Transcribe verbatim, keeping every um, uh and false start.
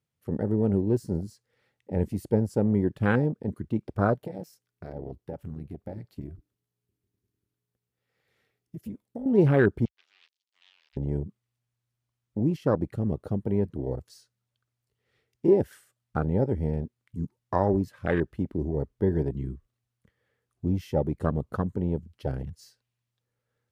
from everyone who listens. And if you spend some of your time and critique the podcast, I will definitely get back to you. If you only hire people than you, we shall become a company of dwarfs. If, on the other hand, you always hire people who are bigger than you, we shall become a company of giants.